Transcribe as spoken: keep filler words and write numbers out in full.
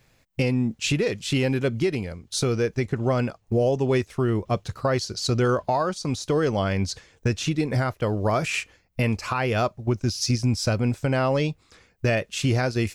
And she did. She ended up getting him so that they could run all the way through up to Crisis. So there are some storylines that she didn't have to rush and tie up with the season seven finale, that she has a